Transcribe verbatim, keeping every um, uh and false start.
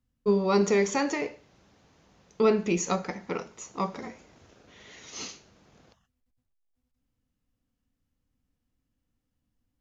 O Hunter x Hunter? One Piece, ok, pronto, ok.